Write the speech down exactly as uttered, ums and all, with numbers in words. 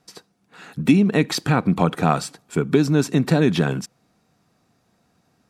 dem Expertenpodcast für Business Intelligence.